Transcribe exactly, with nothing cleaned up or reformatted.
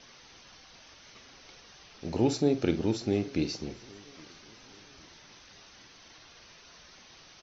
грустные прегрустные песни